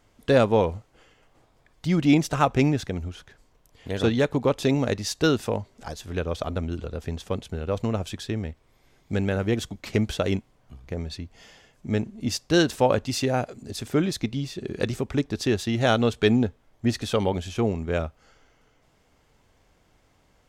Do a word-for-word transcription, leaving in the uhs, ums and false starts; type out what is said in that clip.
der, hvor de er jo de eneste, der har pengene, skal man huske. Ja, så jeg kunne godt tænke mig, at i stedet for, nej, selvfølgelig er der også andre midler, der findes fondsmidler, der er også nogen, der har haft succes med, men man har virkelig skulle kæmpe sig ind, kan man sige. Men i stedet for, at de siger, selvfølgelig skal de, er de forpligtet til at sige, her er noget spændende, vi skal som organisation være